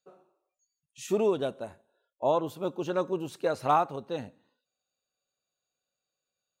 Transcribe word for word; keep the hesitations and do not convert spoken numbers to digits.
شروع ہو جاتا ہے اور اس میں کچھ نہ کچھ اس کے اثرات ہوتے ہیں۔